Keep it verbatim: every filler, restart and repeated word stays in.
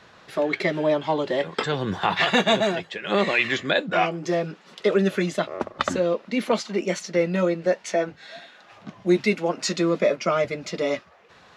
before we came away on holiday. Don't tell them that. Oh, you just made that. And um, it was in the freezer. So defrosted it yesterday, knowing that um, we did want to do a bit of driving today.